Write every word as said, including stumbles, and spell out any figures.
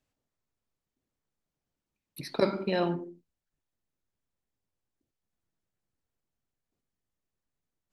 Escorpião.